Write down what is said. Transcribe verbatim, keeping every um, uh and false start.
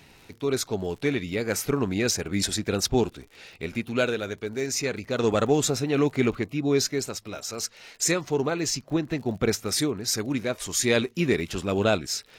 sectores como hotelería, gastronomía, servicios y transporte. El titular de la dependencia, Ricardo Barbosa, señaló que el objetivo es que estas plazas sean formales y cuenten con prestaciones, seguridad social y derechos laborales.